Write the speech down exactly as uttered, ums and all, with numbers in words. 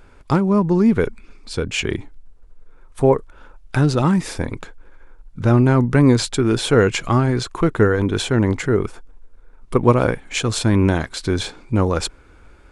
"I well believe it," said she, "for, as I think, thou now bringest to the search eyes quicker in discerning truth. But what I shall say next is no less